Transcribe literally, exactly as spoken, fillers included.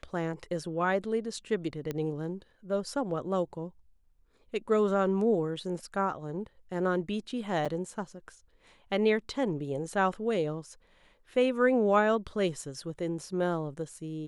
plant is widely distributed in England, though somewhat local. It grows on moors in Scotland and on Beachy Head in Sussex, and near Tenby in South Wales, favoring wild places within smell of the sea.